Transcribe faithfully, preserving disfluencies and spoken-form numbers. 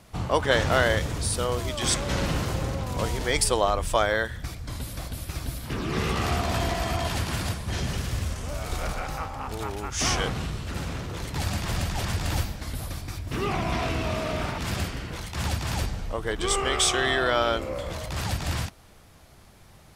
Okay, alright. So he just... Oh, he makes a lot of fire. Oh, shit. Okay, just make sure you're on...